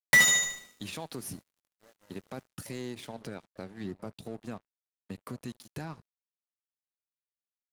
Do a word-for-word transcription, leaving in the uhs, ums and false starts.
Il chante aussi. Il est pas très chanteur. T'as vu, il est pas trop bien. Mais côté guitare,